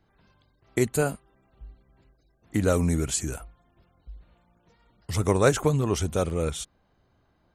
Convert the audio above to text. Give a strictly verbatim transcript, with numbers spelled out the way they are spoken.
ETA y la universidad. ¿Os acordáis cuando los etarras